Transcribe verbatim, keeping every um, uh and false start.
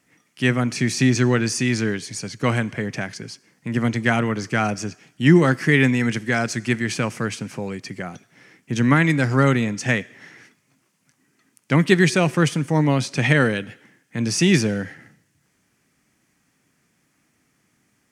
Give unto Caesar what is Caesar's. He says, go ahead and pay your taxes. And give unto God what is God's. He says, you are created in the image of God, so give yourself first and fully to God. He's reminding the Herodians, hey, don't give yourself first and foremost to Herod and to Caesar.